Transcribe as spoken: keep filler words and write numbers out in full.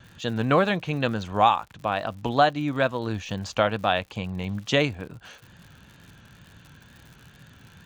The northern kingdom is rocked by a bloody revolution started by a king named Jehu.